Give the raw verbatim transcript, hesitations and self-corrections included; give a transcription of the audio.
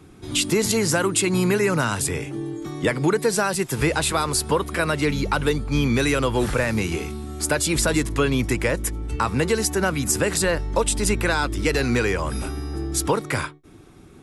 Čtyři zaručení milionáři. Jak budete zářit vy, až vám Sportka nadělí adventní milionovou prémii? Stačí vsadit plný tiket a v neděli jste navíc ve hře o čtyřikrát jeden milion. Sportka.